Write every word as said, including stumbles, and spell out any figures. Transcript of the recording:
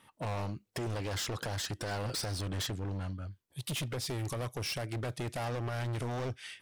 a tényleges lakáshitel szerződési volumenben. Egy kicsit beszéljünk a lakossági betétállományról.